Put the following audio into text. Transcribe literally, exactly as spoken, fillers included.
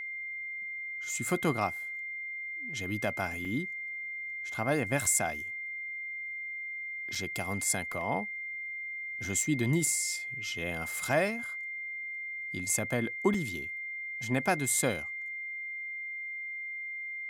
Je suis photographe. J'habite à Paris. Je travaille à Versailles. J'ai quarante-cinq ans. Je suis de Nice. J'ai un frère. Il s'appelle Olivier. Je n'ai pas de sœur.